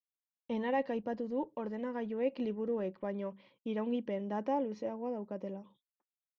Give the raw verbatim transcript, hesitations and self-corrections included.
Enarak aipatu du ordenagailuek liburuek baino iraungipen-data luzeagoa daukatela.